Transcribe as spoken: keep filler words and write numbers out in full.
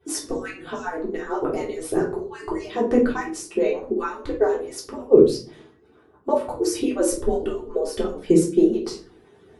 He's pulling hard now, and his uncle Wiggily had the kite string wound around his paws. Of course he was pulled almost off his feet.